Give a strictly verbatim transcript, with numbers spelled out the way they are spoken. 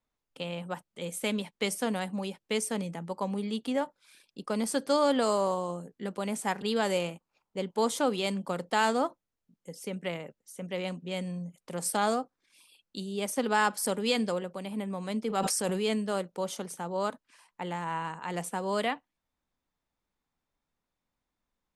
que es, es semi espeso, no es muy espeso ni tampoco muy líquido, y con eso todo lo, lo pones arriba de, del pollo bien cortado, siempre, siempre bien, bien trozado, y eso lo va absorbiendo, vos lo pones en el momento y va absorbiendo el pollo el sabor a la, a la sabora.